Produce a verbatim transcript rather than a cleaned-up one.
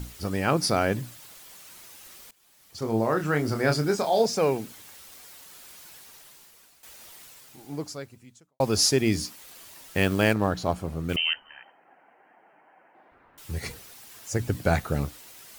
is on the outside. So the large rings on the outside. This also looks like if you took all the cities and landmarks off of a middle. It's like the background.